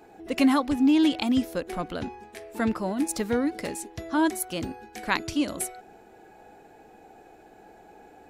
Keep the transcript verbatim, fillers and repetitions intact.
that can help with nearly any foot problem, from corns to verrucas, hard skin, cracked heels.